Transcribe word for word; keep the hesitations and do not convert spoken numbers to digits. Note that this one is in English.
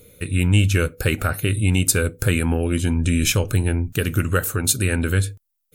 You need your pay packet, you need to pay your mortgage and do your shopping and get a good reference at the end of it.